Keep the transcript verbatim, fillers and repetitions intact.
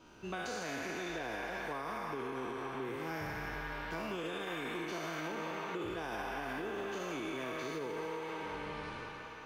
Ban chấp hành Trung ương Đảng các khóa mười một, mười hai tháng mười năm hai nghìn không trăm hai mươi mốt được Đảng, Nhà nước cho nghỉ